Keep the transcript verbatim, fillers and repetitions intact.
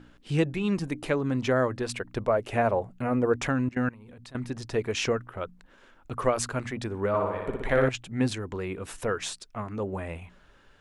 He had been to the Kilimanjaro district to buy cattle, and on the return journey attempted to take a shortcut across country to the railway, but perished miserably of thirst on the way.